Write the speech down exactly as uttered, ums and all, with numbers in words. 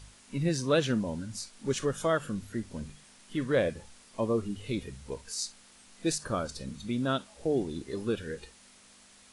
In his leisure moments, which were far from frequent, he read, although he hated books. This caused him to be not wholly illiterate.